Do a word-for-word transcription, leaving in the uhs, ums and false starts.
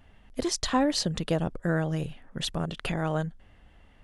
"It is tiresome to get up early," responded Carolyn.